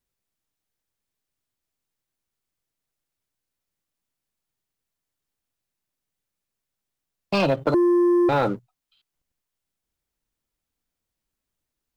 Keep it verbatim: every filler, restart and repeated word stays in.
Cara, pra...